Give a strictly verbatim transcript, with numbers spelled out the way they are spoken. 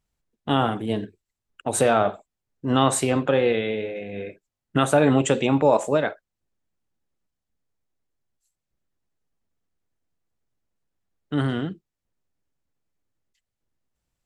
Ah, bien. O sea, no siempre, no salen mucho tiempo afuera. Ujú.